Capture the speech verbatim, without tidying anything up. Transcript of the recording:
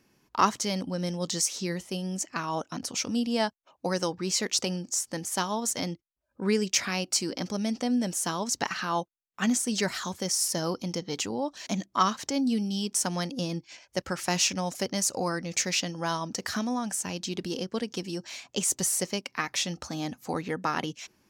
Often women will just hear things out on social media, or they'll research things themselves and really try to implement them themselves, but how honestly your health is so individual, and often you need someone in the professional fitness or nutrition realm to come alongside you to be able to give you a specific action plan for your body.